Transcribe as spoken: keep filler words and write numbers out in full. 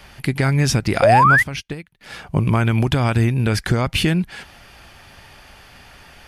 gegangen ist, hat die Eier immer versteckt und meine Mutter hatte hinten das Körbchen.